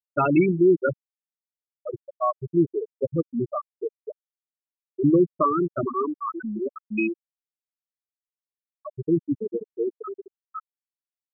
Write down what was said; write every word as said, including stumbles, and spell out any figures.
तालीम में और सकाफती से बहुत मुताबिक किया। हिंदुस्तान तमाम आलम में अपनी अपनी की वजह से